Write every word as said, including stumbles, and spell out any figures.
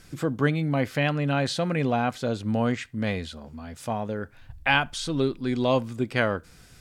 for bringing my family and I so many laughs as Moish Maisel. My father absolutely loved the character.